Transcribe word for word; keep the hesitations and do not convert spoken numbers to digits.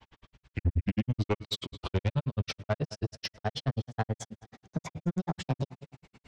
Wie solltest du es drehen und Speis ist Speichern nicht salzen, sonst hätten sie Abstände.